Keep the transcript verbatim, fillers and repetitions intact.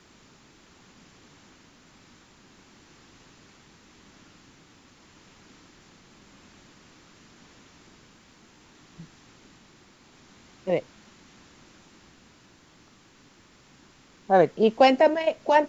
A ver, a ver, y cuéntame, ¿cuántas